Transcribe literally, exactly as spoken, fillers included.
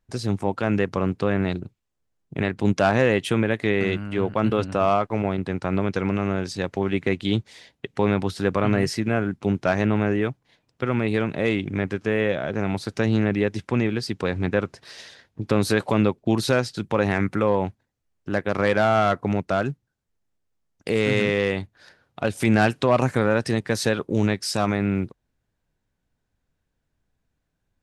se enfocan de pronto en el, en el puntaje. De hecho, mira que yo Mm, cuando ujú, estaba como intentando meterme en una universidad pública aquí, eh, pues me postulé para ujú, medicina, el puntaje no me dio, pero me dijeron, hey, métete, ah, tenemos estas ingenierías disponibles y puedes meterte. Entonces, cuando cursas, tú, por ejemplo, la carrera como tal, ujú. eh, al final todas las carreras tienen que hacer un examen